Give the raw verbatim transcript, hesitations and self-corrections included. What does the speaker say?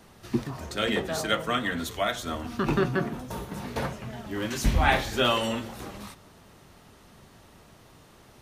I tell you, if you sit up front, you're in the splash zone. You're in the splash zone.